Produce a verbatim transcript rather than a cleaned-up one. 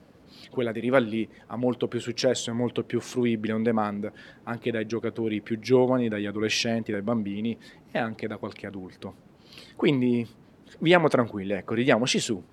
quella deriva lì ha molto più successo, è molto più fruibile on demand anche dai giocatori più giovani, dagli adolescenti, dai bambini e anche da qualche adulto. Quindi viviamo tranquilli, ecco, ridiamoci su